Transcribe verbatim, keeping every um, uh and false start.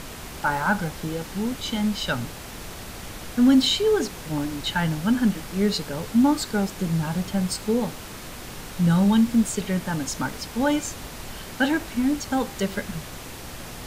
Biography of Wu Qiansheng. And when she was born in China one hundred years ago, most girls did not attend school. No one considered them as smart as boys, but her parents felt differently.